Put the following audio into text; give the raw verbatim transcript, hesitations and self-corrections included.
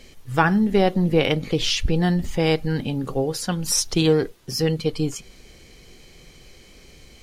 Wann werden wir endlich Spinnenfäden in großem Stil synthetisieren?